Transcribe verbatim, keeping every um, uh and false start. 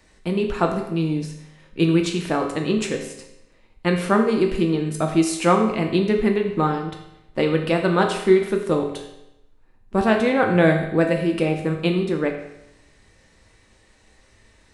any public news in which he felt an interest, and from the opinions of his strong and independent mind they would gather much food for thought. But I do not know whether he gave them any direct